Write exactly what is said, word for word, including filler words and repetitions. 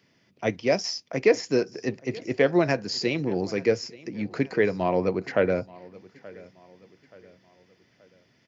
I guess I guess the if, if if everyone had the same rules, I guess that you could create a model that would try to